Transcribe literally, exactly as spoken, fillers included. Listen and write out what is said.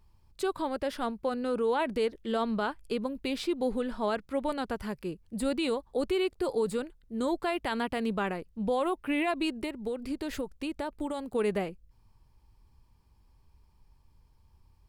উচ্চ ক্ষমতাসম্পন্ন রোয়ারদের লম্বা এবং পেশীবহুল হওয়ার প্রবণতা থাকে, যদিও অতিরিক্ত ওজন নৌকায় টানাটানি বাড়ায়; বড় ক্রীড়াবিদদের বর্ধিত শক্তি তা পূরণ করে দেয়।